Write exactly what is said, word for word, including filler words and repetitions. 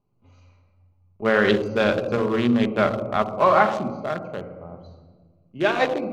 Where it's the it's a remake of of oh, actually, Star Trek Bus. Yeah, I think